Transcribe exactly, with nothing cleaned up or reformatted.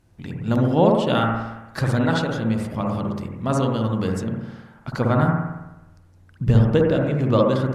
למרות שהכוונה שלכם היא הפוכה לחלוטין. מה זה אומר לנו בעצם? הכוונה, בהרבה פעמים ובהרבה